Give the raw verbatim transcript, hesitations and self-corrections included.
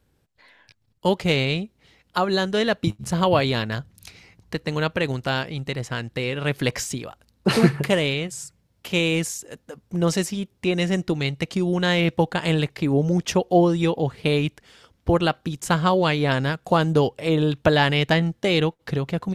Ok, hablando de la pizza hawaiana, te tengo una pregunta interesante, reflexiva. ¿Tú crees que es, no sé si tienes en tu mente que hubo una época en la que hubo mucho odio o hate por la pizza hawaiana cuando el planeta entero, creo que ha comido